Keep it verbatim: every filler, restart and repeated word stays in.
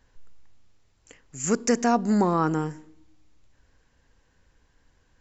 вот это обмана